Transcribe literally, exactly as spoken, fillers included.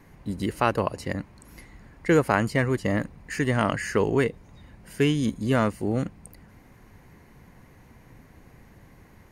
以及发多少钱。这个法案签署前，世界上首位非裔亿万富翁